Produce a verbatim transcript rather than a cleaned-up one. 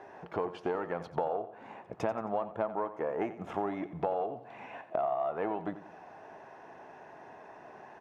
coach there against Bow. ten and one Pembroke, eight and three Bow. Uh, they will be